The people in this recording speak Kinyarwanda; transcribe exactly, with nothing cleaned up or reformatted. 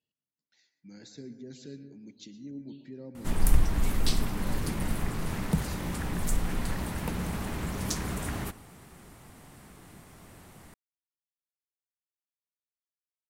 Marcel Janssen, umukinnyi w'umupira w'amaguru